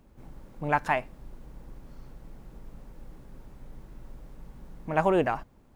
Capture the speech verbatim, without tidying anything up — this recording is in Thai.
มึงรักใครมึงรักคนอื่นเหรอ